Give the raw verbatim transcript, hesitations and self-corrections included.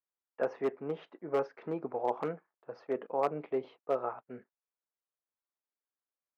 Das wird nicht übers Knie gebrochen, das wird ordentlich beraten.